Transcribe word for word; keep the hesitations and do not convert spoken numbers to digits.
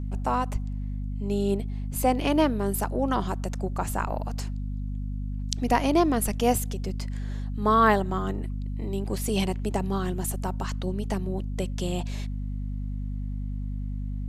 vertaat, niin sen enemmän sä unohdat, että kuka sä oot. Mitä enemmän sä keskityt maailmaan, niin kuin siihen, että mitä maailmassa tapahtuu, mitä muut tekee,